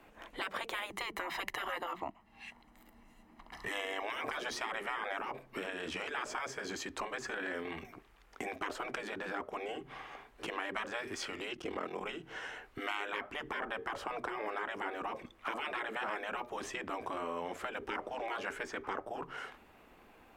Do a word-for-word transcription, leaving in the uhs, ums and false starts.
La précarité est un facteur aggravant. Et moi, quand je suis arrivé en Europe, j'ai eu la chance, je suis tombé sur une personne que j'ai déjà connue, qui m'a hébergé chez lui, qui m'a nourri. Mais la plupart des personnes, quand on arrive en Europe, avant d'arriver en Europe aussi, donc euh, on fait le parcours, moi je fais ce parcours.